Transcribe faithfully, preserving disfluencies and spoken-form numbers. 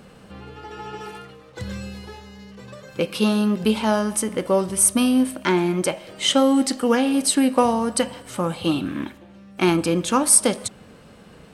The king beheld the goldsmith and showed great regard for him, and entrusted